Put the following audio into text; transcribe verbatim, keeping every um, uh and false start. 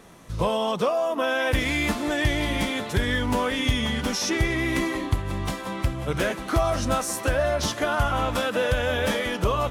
О, доме рідний, ти в моїй душі, де кожна стежка веде